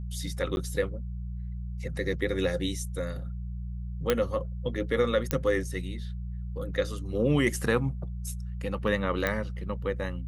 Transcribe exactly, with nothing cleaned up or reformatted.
sí está algo extremo. Gente que pierde la vista. Bueno, o- aunque pierdan la vista pueden seguir. O en casos muy extremos, que no pueden hablar, que no puedan